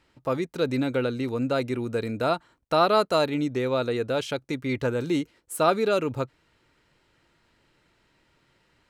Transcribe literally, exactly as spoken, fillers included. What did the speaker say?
ಪವಿತ್ರ ದಿನಗಳಲ್ಲಿ ಒಂದಾಗಿರುವುದರಿಂದ ತಾರಾತಾರಿಣಿ ದೇವಾಲಯದ ಶಕ್ತಿ ಪೀಠದಲ್ಲಿ ಸಾವಿರಾರು ಭಕ್ತರು